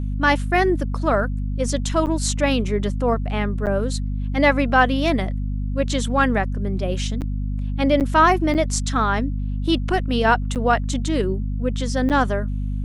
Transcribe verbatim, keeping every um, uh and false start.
My friend the clerk is a total stranger to Thorpe Ambrose and everybody in it, which is one recommendation, and in five minutes' time he'd put me up to what to do, which is another.